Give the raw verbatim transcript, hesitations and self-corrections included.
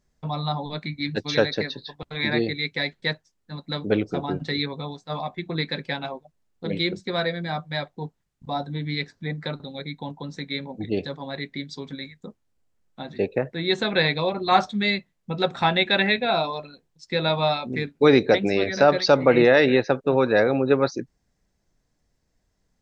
संभालना होगा कि गेम्स अच्छा वगैरह अच्छा के अच्छा अच्छा। वगैरह जी। के लिए क्या क्या मतलब बिल्कुल सामान बिल्कुल। चाहिए होगा, वो सब आप ही को लेकर के आना होगा। और बिल्कुल। गेम्स के बारे में मैं आप मैं आपको बाद में भी एक्सप्लेन कर दूंगा कि कौन कौन से गेम होंगे जी। जब हमारी टीम सोच लेगी तो। हाँ जी। ठीक है। तो ये सब रहेगा, और लास्ट में मतलब खाने का रहेगा, और उसके अलावा फिर कोई दिक्कत ड्रिंक्स नहीं है, वगैरह सब सब करेंगे, यही बढ़िया सब है, ये रहेगा। सब तो हाँ। हो जाएगा, मुझे बस